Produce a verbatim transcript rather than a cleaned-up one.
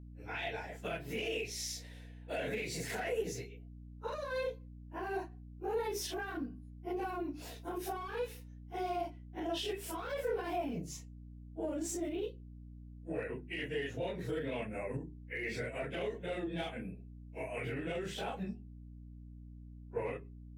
my life, but this, uh, this is crazy. Hi, uh, my name's Scrum, and um, I'm five, uh, and I shoot fire from my hands. Wanna see? Well, if there's one thing I know, is that I don't know nothing, but I do know something. Right.